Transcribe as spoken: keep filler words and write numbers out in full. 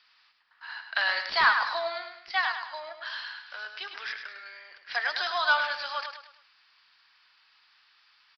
呃，架空，架空，呃，并不是，嗯，反正最后倒是最后。